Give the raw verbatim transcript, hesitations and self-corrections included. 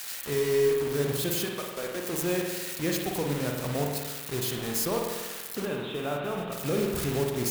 ואני חושב שבהיבט הזה יש פה כל מיני התאמות שנעשות. אתה יודע, זו שאלה יותר מוכרת. לא יהיו בחירות בישראל.